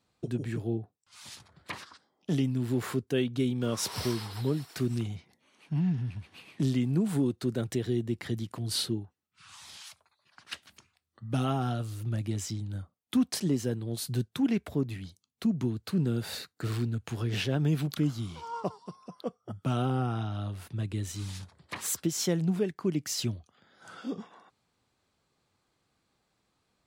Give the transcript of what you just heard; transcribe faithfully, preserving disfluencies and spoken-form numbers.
de bureau. Les nouveaux fauteuils Gamers Pro molletonnés. Mmh. Les nouveaux taux d'intérêt des crédits conso. Bave Magazine. Toutes les annonces de tous les produits, tout beau, tout neuf, que vous ne pourrez jamais vous payer. Bave Magazine. Spéciale nouvelle collection.